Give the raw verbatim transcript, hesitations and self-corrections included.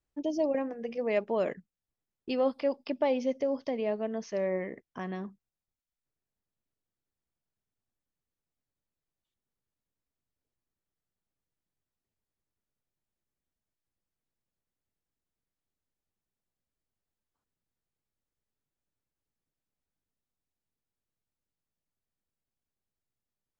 Entonces seguramente que voy a poder. ¿Y vos qué, qué países te gustaría conocer, Ana?